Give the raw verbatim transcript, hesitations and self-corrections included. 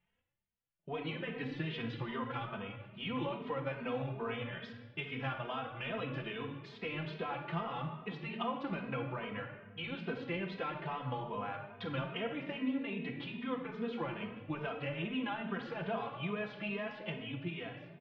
When you make decisions for your company, you look for the no-brainers. If you have a lot of mailing to do, Stamps dot com is the ultimate no-brainer. Use the Stamps dot com mobile app to mail everything you need to keep your business running with up to eighty-nine percent off U S P S and U P S.